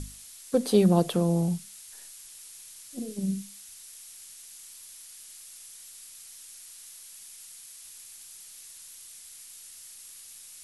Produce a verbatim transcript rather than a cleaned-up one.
그치, 맞아. 음.